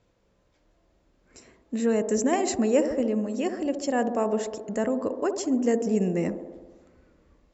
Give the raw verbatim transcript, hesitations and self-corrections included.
джой а ты знаешь мы ехали мы ехали вчера от бабушки и дорога очень для длинные